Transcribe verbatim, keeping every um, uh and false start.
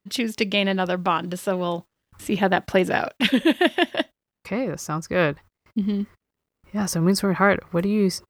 choose to gain another bond. So we'll see how that plays out. Okay, that sounds good. Mm-hmm. Yeah, so Moonsword Heart, what do you